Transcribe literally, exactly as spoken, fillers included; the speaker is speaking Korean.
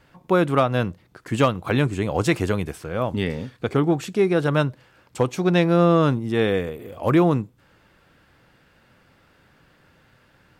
확보해두라는 그 규정, 관련 규정이 어제 개정이 됐어요. 예. 그러니까 결국 쉽게 얘기하자면 저축은행은 이제 어려운